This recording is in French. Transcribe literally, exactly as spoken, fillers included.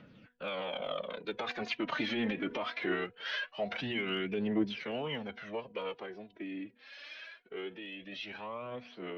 Euh, de parcs un petit peu privés, mais de parcs euh, remplis euh, d'animaux différents. Et on a pu voir, bah, par exemple, des, euh, des, des girafes, euh,